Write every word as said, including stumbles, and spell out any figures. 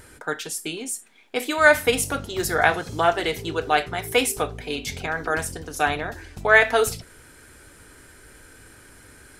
purchase these. If you are a Facebook user, I would love it if you would like my Facebook page, Karen Burniston Designer, where I post